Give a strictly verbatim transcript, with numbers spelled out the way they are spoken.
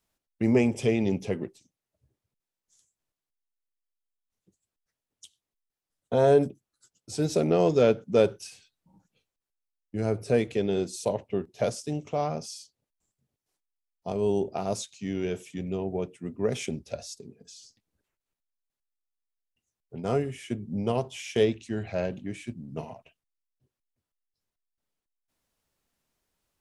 we maintain integrity. And since I know that, that you have taken a software testing class, I will ask you if you know what regression testing is. And now you should not shake your head, you should nod.